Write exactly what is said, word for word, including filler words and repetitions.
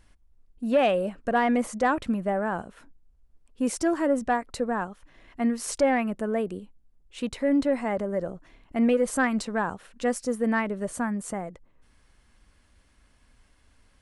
"Yea, but I misdoubt me thereof." He still had his back to Ralph, and was staring at the lady. She turned her head a little, and made a sign to Ralph, just as the Knight of the Sun said,